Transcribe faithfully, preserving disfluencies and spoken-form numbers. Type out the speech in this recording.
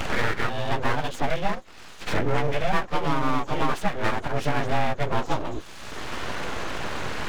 a, a trabajar sobre ello. Andrea, ¿cómo, cómo va a ser las transmisiones de T V?